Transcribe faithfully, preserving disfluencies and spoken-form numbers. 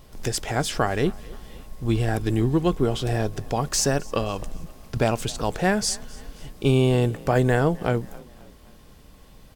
this past Friday, we had the new rulebook. We also had the box set of the Battle for Skull Pass. And by now, I